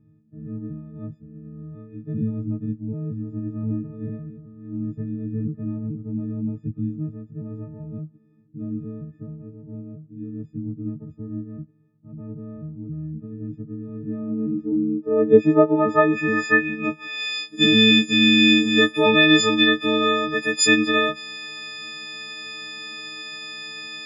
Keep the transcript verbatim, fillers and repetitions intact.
Decida comenzar y sigue seguindo. Y actualmente es el director de Tech Central.